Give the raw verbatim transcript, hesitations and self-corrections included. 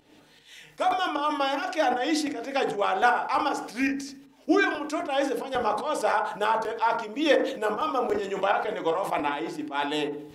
Kama mama yake anaishi katika juala ama street, huyo mtoto hawezi fanya makosa na akimbie na mama mwenye nyumba yake ni gorofa na aishi pale.